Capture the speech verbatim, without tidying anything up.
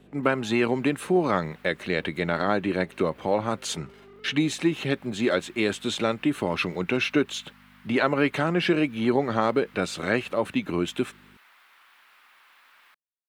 beim Serum den Vorrang, erklärte Generaldirektor Paul Hudson. Schließlich hätten sie als erstes Land die Forschung unterstützt. Die amerikanische Regierung habe das Recht auf die größte